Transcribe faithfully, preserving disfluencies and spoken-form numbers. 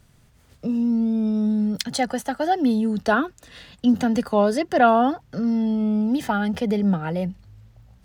mm, cioè questa cosa mi aiuta in tante cose, però mm, mi fa anche del male.